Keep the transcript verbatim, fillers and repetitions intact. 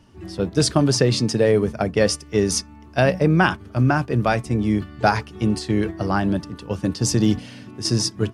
So this conversation today with our guest is a, a map, a map inviting you back into alignment, into authenticity. This is